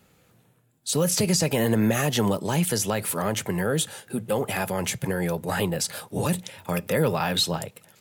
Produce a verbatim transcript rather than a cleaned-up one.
So let's take a second and imagine what life is like for entrepreneurs who don't have entrepreneurial blindness. What are their lives like?